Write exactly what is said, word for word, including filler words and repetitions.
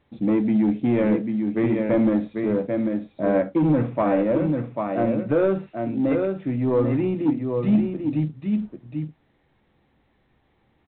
Maybe you hear maybe you very hear famous, very famous uh, inner fire, inner fire, and thus and next to your really, your deep, deep, deep, deep